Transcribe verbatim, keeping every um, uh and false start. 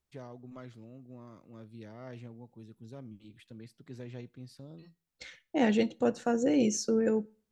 já algo mais longo, uma, uma viagem, alguma coisa com os amigos também, se tu quiser já ir pensando. É, a gente pode fazer isso. Eu